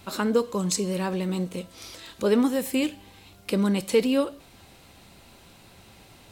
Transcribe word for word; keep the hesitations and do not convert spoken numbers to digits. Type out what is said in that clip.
Bajando considerablemente. Podemos decir que Monesterio